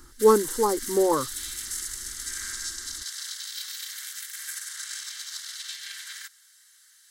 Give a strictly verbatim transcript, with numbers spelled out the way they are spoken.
One flight more.